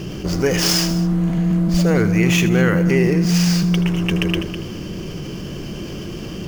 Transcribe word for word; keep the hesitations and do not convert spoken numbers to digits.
is this. So the issue mirror is